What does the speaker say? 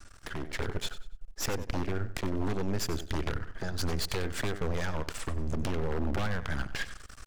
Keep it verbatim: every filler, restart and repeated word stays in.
creatures, said Peter to little Missus Peter as they stared fearfully out from the dear old briar patch.